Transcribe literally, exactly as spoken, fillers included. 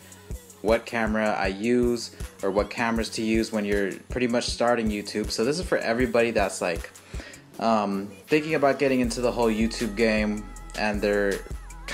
what camera I use or what cameras to use when you're pretty much starting YouTube. So this is for everybody that's like um, thinking about getting into the whole YouTube game and they're